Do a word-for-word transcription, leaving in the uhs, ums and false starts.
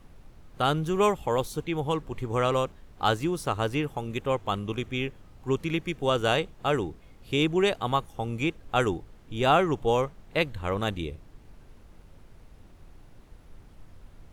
তাঞ্জোৰৰ সৰস্বতী মহল পুথিভঁৰালত আজিও চাহাজীৰ সংগীতৰ পাণ্ডুলিপিৰ প্ৰতিলিপি পোৱা যায় আৰু সেইবোৰে আমাক সংগীত আৰু ইয়াৰ ৰূপৰ এক ধাৰণা দিয়ে।